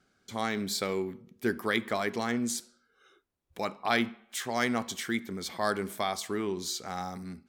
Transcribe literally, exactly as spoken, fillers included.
time. So they're great guidelines, but I try not to treat them as hard and fast rules. Um,